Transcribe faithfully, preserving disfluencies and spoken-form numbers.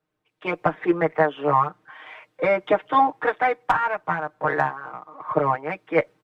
και επαφή με τα ζώα. Ε, και αυτό κρατάει πάρα πάρα πολλά χρόνια και